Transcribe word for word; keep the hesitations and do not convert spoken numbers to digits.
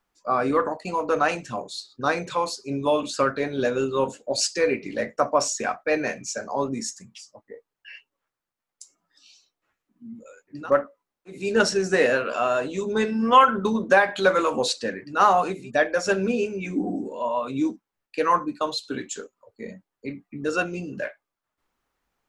uh, you are talking of the ninth house. Ninth house involves certain levels of austerity like tapasya, penance and all these things. Okay. But if Venus is there, uh, you may not do that level of austerity. Now, if that doesn't mean you uh, you cannot become spiritual. Okay, it, it doesn't mean that.